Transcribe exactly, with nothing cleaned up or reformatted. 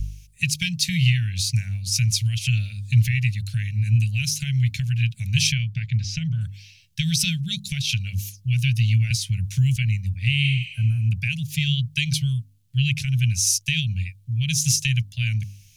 It's been two years now since Russia invaded Ukraine, and the last time we covered it on this show back in December, there was a real question of whether the U S would approve any new aid, and on the battlefield, things were really kind of in a stalemate. What is the state of play on the